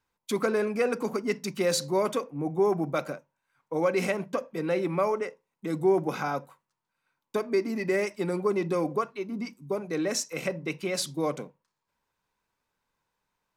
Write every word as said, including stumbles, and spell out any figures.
cukalel ngel koko ƴetti kees gooto mo goobu baka o waɗi hen toɓɓe nayi mawɗe ɗe goobu haako. toɓɓe ɗiɗi ɗe ina ngoni dow goɗɗe ɗiɗi gonɗe les e hedde kees gooto.